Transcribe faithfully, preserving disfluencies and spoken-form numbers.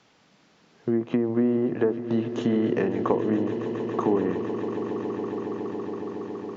Wee Kim Wee Leslie Kee and Godwin Koay